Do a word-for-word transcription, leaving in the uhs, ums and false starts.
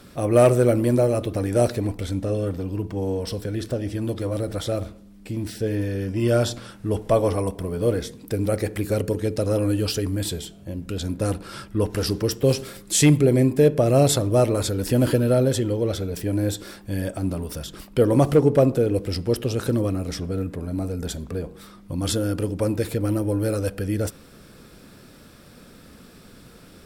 hablar de la enmienda a la totalidad que hemos presentado desde el Grupo Socialista, diciendo que va a retrasar quince días los pagos a los proveedores. Tendrá que explicar por qué tardaron ellos seis meses en presentar los presupuestos, simplemente para salvar las elecciones generales y luego las elecciones eh, andaluzas. Pero lo más preocupante de los presupuestos es que no van a resolver el problema del desempleo. Lo más eh, preocupante es que van a volver a despedir a